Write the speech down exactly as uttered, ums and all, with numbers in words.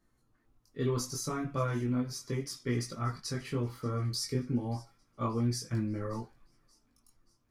It was designed by United States-based architectural firm Skidmore, Owings and Merrill.